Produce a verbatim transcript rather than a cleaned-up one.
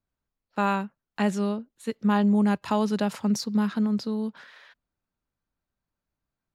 war. Also, si mal 'n Monat Pause davon zu machen und so.